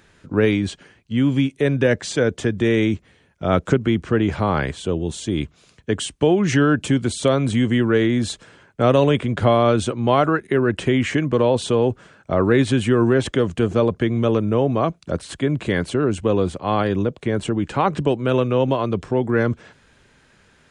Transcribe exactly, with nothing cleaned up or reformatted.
rays. U V index uh, today uh, could be pretty high, so we'll see. Exposure to the sun's U V rays not only can cause moderate irritation, but also uh, raises your risk of developing melanoma, that's skin cancer, as well as eye and lip cancer. We talked about melanoma on the program